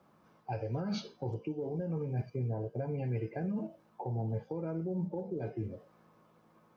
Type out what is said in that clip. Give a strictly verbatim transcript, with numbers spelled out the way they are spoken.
Además, obtuvo una nominación al Grammy americano como Mejor Álbum Pop Latino.